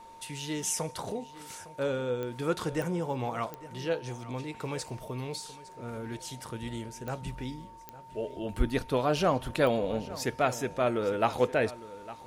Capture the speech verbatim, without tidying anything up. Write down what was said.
sujets centraux euh, de votre dernier roman. Alors déjà, je vais vous demander comment est-ce qu'on prononce euh, le titre du livre. C'est l'arbre du pays. Bon, on peut dire Toraja. En tout cas, on, on, c'est pas, c'est pas le, la Rota.